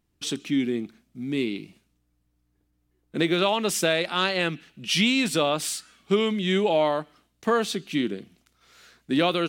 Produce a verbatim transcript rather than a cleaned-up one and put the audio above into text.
persecuting me. And he goes on to say, I am Jesus whom you are persecuting. The others